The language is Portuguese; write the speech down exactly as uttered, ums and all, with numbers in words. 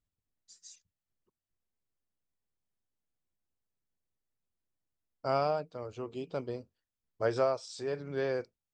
Ah, então, eu joguei também. Mas a série, né?